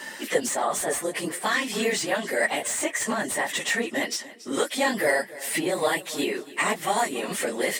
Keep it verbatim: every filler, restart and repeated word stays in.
Themselves as looking five years younger at six months after treatment. Look younger, feel like you. Add volume for Lift